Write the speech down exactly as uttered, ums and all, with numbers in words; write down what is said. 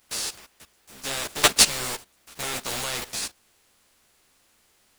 that want to mount the legs